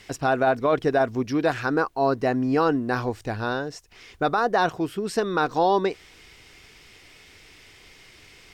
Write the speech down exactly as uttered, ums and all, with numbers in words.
از پروردگار که در وجود همه آدمیان نهفته هست و بعد در خصوص مقام